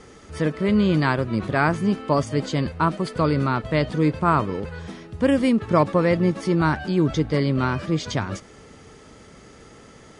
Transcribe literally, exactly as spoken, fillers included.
Crkveni i narodni praznik posvećen apostolima Petru i Pavlu, prvim propovednicima i učiteljima hrišćanstva.